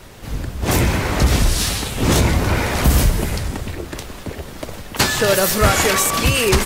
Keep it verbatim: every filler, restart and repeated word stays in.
Should have brought your skis.